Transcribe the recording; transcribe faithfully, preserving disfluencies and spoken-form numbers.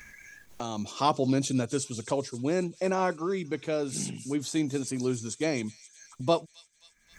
Um, Heupel mentioned that this was a culture win, and I agree because we've seen Tennessee lose this game. But